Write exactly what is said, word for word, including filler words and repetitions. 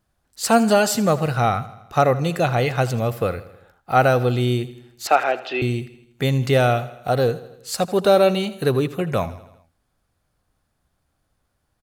सानजा सीमाफोरहा भारतनि गाहाय हाजोमाफोर आरावली, सह्याद्री, विंध्य आरो सापुतारानि रोबैफोर दं।